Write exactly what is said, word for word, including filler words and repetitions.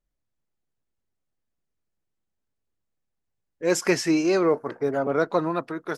Es que sí, bro, porque la verdad cuando una película